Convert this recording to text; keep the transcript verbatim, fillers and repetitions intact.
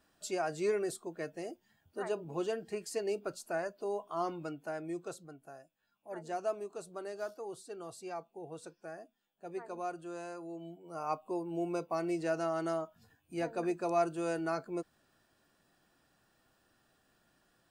अजीर्ण इसको कहते हैं। तो जब भोजन ठीक से नहीं पचता है तो आम बनता है, म्यूकस बनता है, और ज्यादा म्यूकस बनेगा तो उससे नौसिया आपको हो सकता है। कभी कभार जो है वो आपको मुंह में पानी ज्यादा आना, या कभी कभार जो है नाक में